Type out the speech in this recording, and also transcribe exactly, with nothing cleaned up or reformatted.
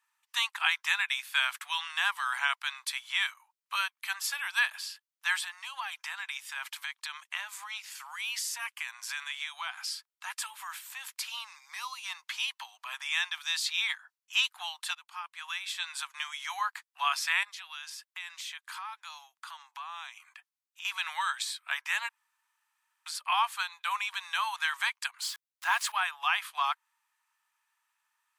Think identity theft will never happen to you. But consider this. There's a new identity theft victim every three seconds in the U S That's over fifteen million people by the end of this year, equal to the populations of New York, Los Angeles, and Chicago combined. Even worse, identities often don't even know they're victims. That's why LifeLock